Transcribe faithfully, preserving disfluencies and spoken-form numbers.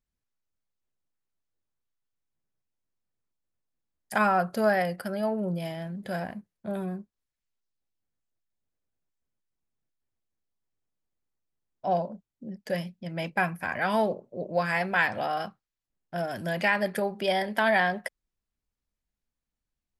啊，对，可能有五年，对，嗯。哦，嗯，对，也没办法。然后我我还买了，呃，哪吒的周边，当然